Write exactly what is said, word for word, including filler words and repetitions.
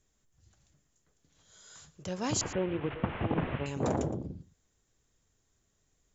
давай что нибудь послушаем